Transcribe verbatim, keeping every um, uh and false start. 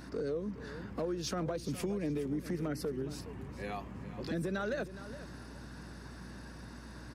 What the hell? I was just trying to buy some food and they refused my service. Yeah. And then I left.